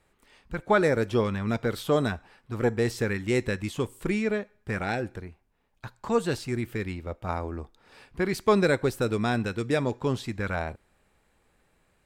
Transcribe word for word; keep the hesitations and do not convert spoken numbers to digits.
Per quale ragione una persona dovrebbe essere lieta di soffrire per altri? A cosa si riferiva Paolo? Per rispondere a questa domanda dobbiamo considerare